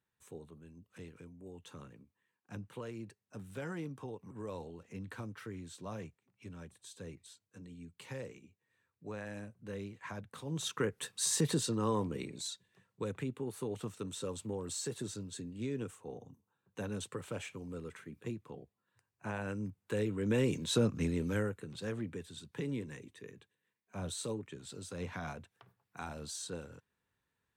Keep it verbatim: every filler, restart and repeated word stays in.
for them in, in wartime and played a very important role in countries like the United States and the U K, where they had conscript citizen armies, where people thought of themselves more as citizens in uniform than as professional military people. And they remain, certainly the Americans, every bit as opinionated as soldiers as they had as uh,